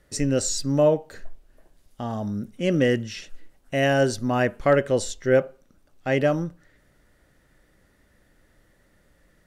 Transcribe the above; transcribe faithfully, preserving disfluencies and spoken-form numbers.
Using the smoke um, image as my particle strip item.